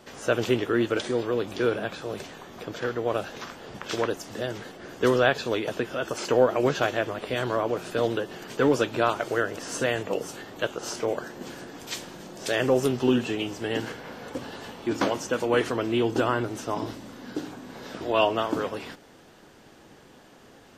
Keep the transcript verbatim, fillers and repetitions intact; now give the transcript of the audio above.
seventeen degrees, but it feels really good actually compared to what a, to what it's been. There was actually at the at the store. I wish I'd had my camera. I would have filmed it. There was a guy wearing sandals at the store. Sandals and blue jeans, man. He was one step away from a Neil Diamond song. Well, not really.